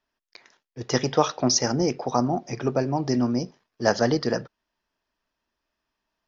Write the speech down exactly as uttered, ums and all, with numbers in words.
Le territoire concerné est couramment et globalement dénommé la vallée de la Brie.